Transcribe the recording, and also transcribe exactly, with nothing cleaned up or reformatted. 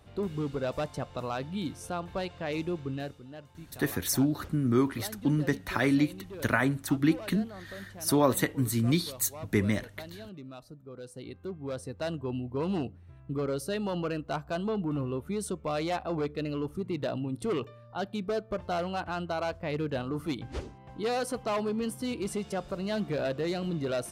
beberapa chapter lagi sampai Kaido benar-benar dikalahkan. Versuchten möglichst unbeteiligt dreinzublicken, so als hätten sie nichts bemerkt. Yang dimaksud Gorosei itu buah setan Gomu-Gomu. Gorosei memerintahkan membunuh Luffy supaya awakening Luffy tidak muncul akibat pertarungan antara Kaido dan Luffy. Ya, setahu Mimin sih isi chapternya nggak ada yang menjelaskan